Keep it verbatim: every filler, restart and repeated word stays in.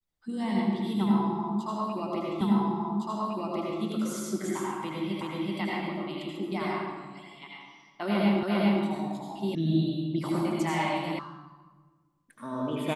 เพื่อนพี่น้องครอบครัวเป็นพี่น้องครอบครัวเป็นที่ปรึกษาเป็นให้เป็นให้กันหมดในทุกๆอย่างอะไรเงี้ยแล้วอย่างแล้วอย่างของของพี่มีมีคนในใจอ๋อมีแฟ